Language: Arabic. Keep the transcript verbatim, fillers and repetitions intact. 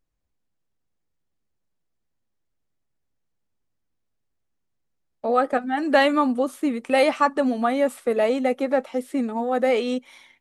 هو كمان دايما بصي بتلاقي حد مميز في العيلة كده، تحسي ان هو ده ايه،